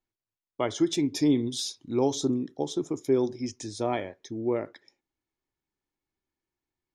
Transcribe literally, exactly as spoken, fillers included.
By switching teams, Lawson also fulfilled his desire to work.